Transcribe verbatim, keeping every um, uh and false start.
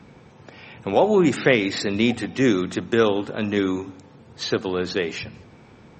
And what will we face and need to do to build a new civilization?